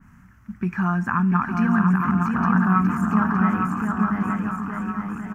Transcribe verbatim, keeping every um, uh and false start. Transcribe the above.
Because I'm not because dealing with I'm not dealing with skill today.